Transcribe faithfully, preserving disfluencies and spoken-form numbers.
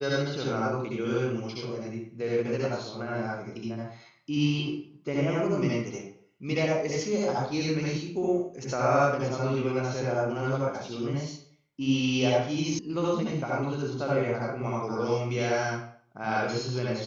te has mencionado que llueve mucho, en- depende de la zona de Argentina, y tenía algo en mente. Mira, es que aquí en México estaba pensando yo en hacer algunas vacaciones, y aquí los mexicanos les gusta viajar como a Colombia, a veces Venezuela.